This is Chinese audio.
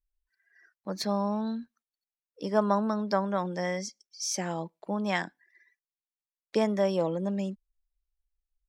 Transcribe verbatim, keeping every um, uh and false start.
我从一个懵懵懂懂的小姑娘，变得有了那么一